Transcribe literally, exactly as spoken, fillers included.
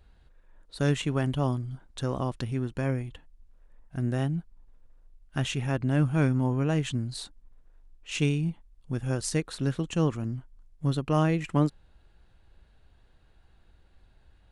So she went on till after he was buried, and then, as she had no home or relations, she, with her six little children, was obliged once